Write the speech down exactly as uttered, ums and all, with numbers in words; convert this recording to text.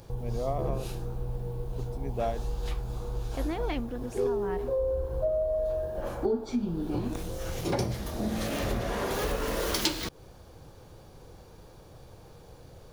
Melhor oportunidade. Eu nem lembro do salário.